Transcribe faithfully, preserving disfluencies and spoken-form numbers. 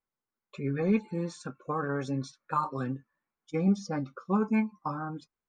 To aid his supporters in Scotland, James sent clothing, arms